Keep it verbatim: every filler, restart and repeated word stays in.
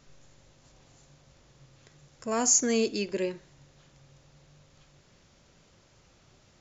классные игры